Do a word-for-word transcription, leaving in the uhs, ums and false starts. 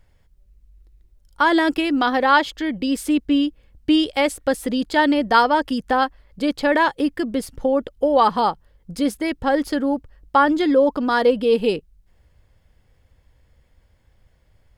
हालां के महाराश्ट्र डी.सी.पी. पी.ऐस्स. पसरीचा ने दा‌ह्‌वा कीता जे छड़ा इक बिसफोट होआ हा, जिसदे फलसरूप पंज लोक मारे गे हे।